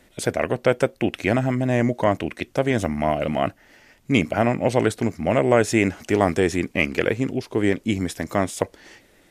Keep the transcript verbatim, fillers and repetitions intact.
Se tarkoittaa, että tutkijana hän menee mukaan tutkittaviensa maailmaan. Niinpä hän on osallistunut monenlaisiin tilanteisiin enkeleihin uskovien ihmisten kanssa